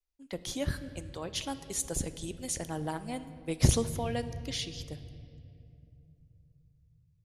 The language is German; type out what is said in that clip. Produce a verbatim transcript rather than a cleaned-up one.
der Kirchen in Deutschland ist das Ergebnis einer langen, wechselvollen Geschichte.